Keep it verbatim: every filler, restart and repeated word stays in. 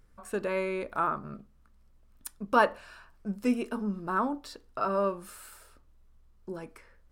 a day. Um, but the amount of like